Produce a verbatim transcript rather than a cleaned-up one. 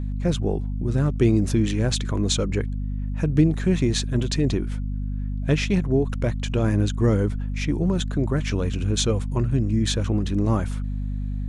Caswell, without being enthusiastic on the subject, had been courteous and attentive. As she had walked back to Diana's Grove, she almost congratulated herself on her new settlement in life.